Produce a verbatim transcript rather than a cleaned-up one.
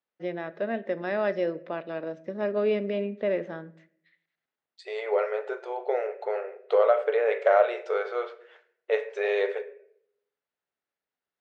vallenato en el tema de Valledupar. La verdad es que es algo bien, bien interesante. Sí, igualmente tú con, con toda la feria de Cali y todos esos este,